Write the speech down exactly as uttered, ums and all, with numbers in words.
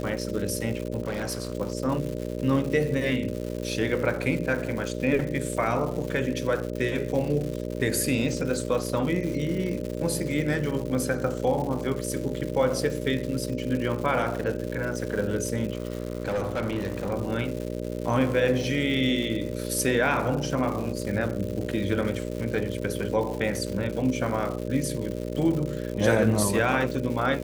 esse adolescente, acompanhar essa situação, não intervém. Chega para quem está aqui mais tempo e fala, porque a gente vai ter como ter ciência da situação e, e conseguir, né, de uma certa forma, ver o que, o que pode ser feito no sentido de amparar aquela criança, aquele adolescente, aquela família, aquela mãe, ao invés de ser, ah, vamos chamar, vamos assim, né, porque geralmente muita gente, pessoas logo pensam, né, vamos chamar a polícia, tudo, já é, denunciar não, e tudo mais,